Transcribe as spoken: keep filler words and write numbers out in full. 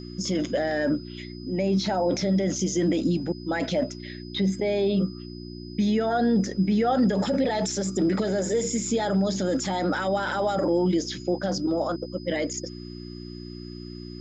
um, nature or tendencies in the ebook market to say beyond beyond the copyright system, because as S C C R most of the time our our role is to focus more on the copyright system.